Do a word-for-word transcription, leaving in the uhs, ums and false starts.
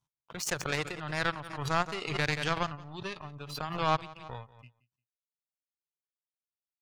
Queste atlete non erano sposate e gareggiavano nude o indossando abiti corti.